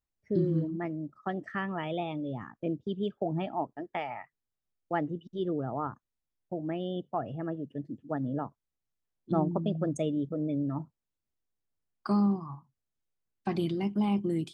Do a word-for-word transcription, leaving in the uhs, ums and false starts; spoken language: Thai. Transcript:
คืออือฮึมันค่อนข้างร้ายแรงเลยอ่ะเป็นพี่พี่คงให้ออกตั้งแต่วันที่พี่รู้แล้วอ่ะคงไม่ปล่อยให้มาอยู่จนถึงทุกวันนี้หรอกอืน้องก็เป็นคนใจมดีคนนึงเนาะก็ประเด็นแรกๆเลย